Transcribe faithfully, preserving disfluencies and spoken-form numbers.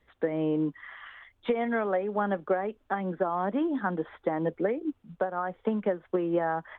It's been generally one of great anxiety, understandably, but I think as we uh,